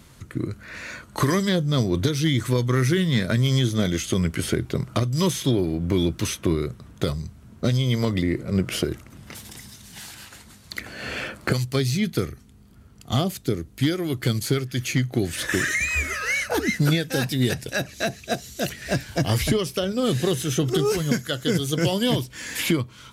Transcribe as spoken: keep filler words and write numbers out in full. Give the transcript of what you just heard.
Кроме одного, даже их воображение, они не знали, что написать там. Одно слово было пустое там. Они не могли написать. Композитор, автор первого концерта Чайковского. Нет ответа. А все остальное, просто чтобы ты понял, как это заполнялось, все